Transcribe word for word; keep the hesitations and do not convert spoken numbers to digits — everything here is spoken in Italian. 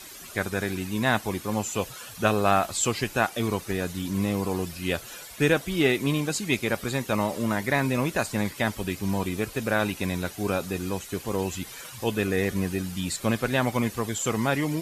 Cardarelli di Napoli, promosso dalla Società Europea di Neurologia. Terapie mini-invasive che rappresentano una grande novità sia nel campo dei tumori vertebrali che nella cura dell'osteoporosi o delle ernie del disco. Ne parliamo con il professor Mario Mu,